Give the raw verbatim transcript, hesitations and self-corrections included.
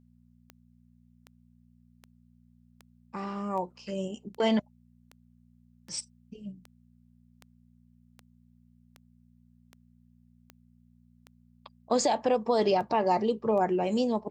Ah, ok. Bueno, sí. O sea, pero podría pagarlo y probarlo ahí mismo,